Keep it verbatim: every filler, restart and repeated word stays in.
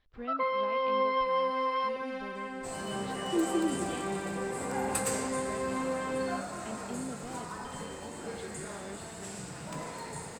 Prim, right-angled paths, neatly bordered with orange and in the bed, ocean flowers.